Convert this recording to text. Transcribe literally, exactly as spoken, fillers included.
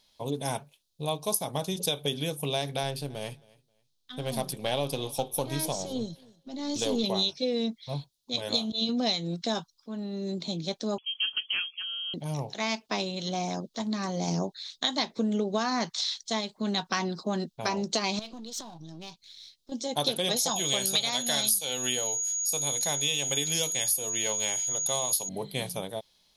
เขาอึดอัดเราก็สามารถที่จะไปเลือกคนแรกได้ใช่ไหมใช่ไหมอ้าวครับถึงแม้เราจะคบคนไม่ได้สิที่สองไม่ได้สิอย่างเร็วกว่านี้คือเนาะอย่าทำไมล่ะงอย่างนี้เหมือนกับคุณเห็นแก่ตัวอ้าวแรกไปแล้วตั้งนานแล้วตั้งแต่คุณรู้ว่าใจคุณน่ะปันคนอ้าวปันใจให้คนที่สองแล้วไงคุณจะเก็บอ่ะแต่ก็ยังไว้สองคบอยู่ไงสนไม่ได้ไงถานการณ์เซเรียลสถานการณ์นี้ยังไม่ได้เลือกไงเซเรียลไงแล้วก็สมอืมุติไงสถานการณ์